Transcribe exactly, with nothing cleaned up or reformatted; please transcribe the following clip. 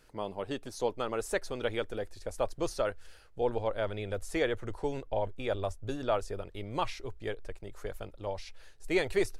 Man har hittills sålt närmare sexhundra helt elektriska stadsbussar. Volvo har även inlett serieproduktion av ellastbilar sedan i mars, uppger teknikchefen Lars Stenqvist.